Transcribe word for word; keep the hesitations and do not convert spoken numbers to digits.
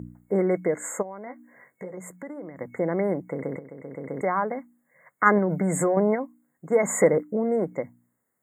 e le persone, per esprimere pienamente il potenziale, hanno bisogno di essere unite